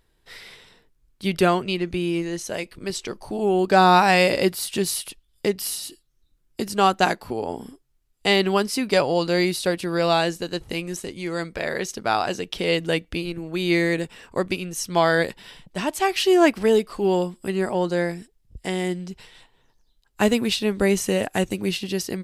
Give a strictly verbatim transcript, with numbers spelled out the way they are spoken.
You don't need to be this like Mister Cool guy. It's just, it's, it's not that cool. And once you get older, you start to realize that the things that you were embarrassed about as a kid, like being weird or being smart, that's actually like really cool when you're older. And I think we should embrace it. I think we should just em-